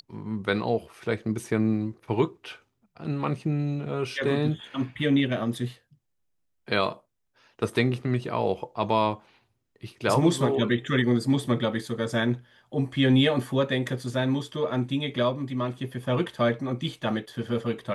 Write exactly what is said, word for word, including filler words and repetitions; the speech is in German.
wenn auch vielleicht ein bisschen verrückt an manchen äh, Ja gut, das Stellen. haben Pioniere an sich. Ja, das denke ich nämlich auch. Aber ich Das glaube muss man, so, glaube ich, Entschuldigung, das muss man, glaube ich, sogar sein. Um Pionier und Vordenker zu sein, musst du an Dinge glauben, die manche für verrückt halten und dich damit für, für verrückt halten.